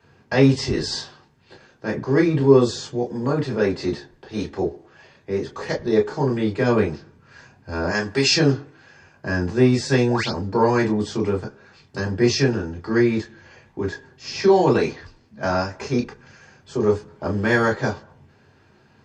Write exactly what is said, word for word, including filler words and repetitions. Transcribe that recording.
eighties, that greed was what motivated people. It kept the economy going. Uh, ambition and these things, unbridled sort of ambition and greed, would surely uh, keep sort of America